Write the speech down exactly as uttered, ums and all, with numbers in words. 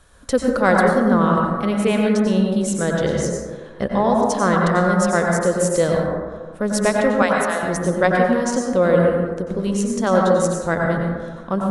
took the cards with a nod, and examined the inky smudges. And all the time Tarling's heart stood still, for Inspector Whiteside was the recognized authority of the Police Intelligence Department on